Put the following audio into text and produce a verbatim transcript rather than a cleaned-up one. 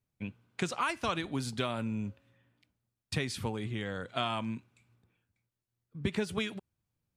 because I thought it was done tastefully here. Um, because we